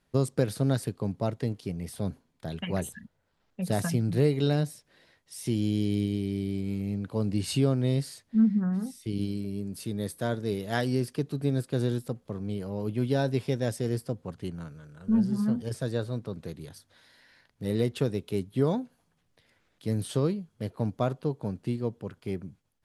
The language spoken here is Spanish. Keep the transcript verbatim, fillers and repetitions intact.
Dos personas se comparten quienes son, tal cual. Exacto, O sea, sin exacto. reglas, sin condiciones, Ujú, sin, sin estar de, ay, es que tú tienes que hacer esto por mí, o yo ya dejé de hacer esto por ti. No, no, no, esas, son- ujú, esas ya son tonterías. El hecho de que yo, quien soy, me comparto contigo porque